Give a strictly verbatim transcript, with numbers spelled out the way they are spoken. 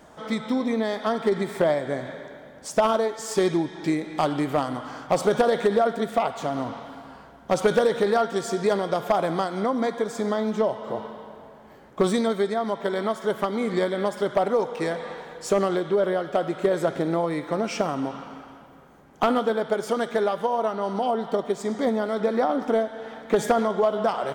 Attitudine anche di fede, stare seduti al divano, aspettare che gli altri facciano, aspettare che gli altri si diano da fare, ma non mettersi mai in gioco. Così noi vediamo che le nostre famiglie e le nostre parrocchie sono le due realtà di chiesa che noi conosciamo. Hanno delle persone che lavorano molto, che si impegnano, e delle altre che stanno a guardare.